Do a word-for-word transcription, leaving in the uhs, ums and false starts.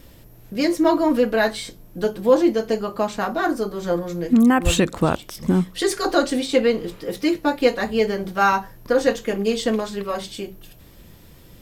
Więc mogą wybrać, do, włożyć do tego kosza bardzo dużo różnych Na przykład. No. Wszystko to oczywiście w, w tych pakietach jeden, dwa, troszeczkę mniejsze możliwości.